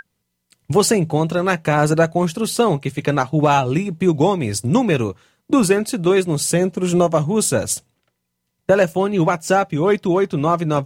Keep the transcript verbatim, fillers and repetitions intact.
você encontra na Casa da Construção, que fica na rua Alípio Gomes, número duzentos e dois, no centro de Nova Russas. Telefone WhatsApp oito oito nove nove